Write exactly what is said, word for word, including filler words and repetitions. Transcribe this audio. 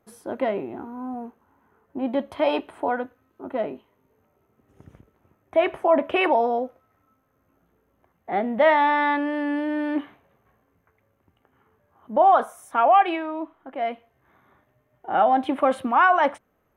Okay, oh, need the tape for the, okay. Tape for the cable. And then, boss, how are you? Okay, I want you for smile X.